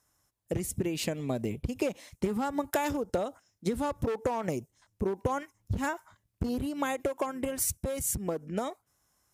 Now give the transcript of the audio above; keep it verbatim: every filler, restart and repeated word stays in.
Respiration मध्ये, ठीक आहे. तेव्हा मग काय होतं, जेव्हा प्रोटॉन आहेत, प्रोटॉन ह्या पेरी मायटोकॉन्ड्रियल स्पेस मधनं